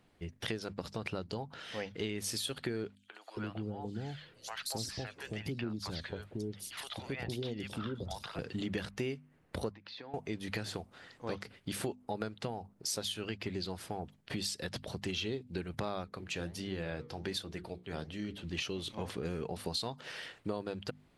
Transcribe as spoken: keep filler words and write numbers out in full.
est très importante là-dedans. Oui. Et c'est sûr que le gouvernement, moi je pense que c'est un peu délicat parce qu'il faut trouver un équilibre entre liberté, protection, éducation. Oui. Donc il faut en même temps s'assurer que les enfants puissent être protégés, de ne pas, comme tu as dit, euh, tomber sur des contenus adultes ou des choses off- euh, offensants, mais en même temps